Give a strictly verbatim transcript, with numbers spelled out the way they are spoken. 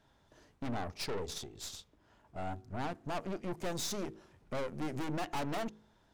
in our choices. Uh, right? Now you, you can see, uh, we, we me I mentioned